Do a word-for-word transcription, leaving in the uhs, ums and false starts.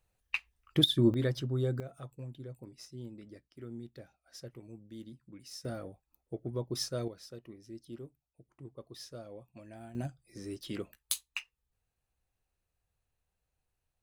Tusuubira kibuyaga akuntira ku misinde gya kilomita asatu mu bbiri buli ssaawa okuva ku ssaawa ssatu ez'ekiro okutuuka ku ssaawa munaana ez'ekiro.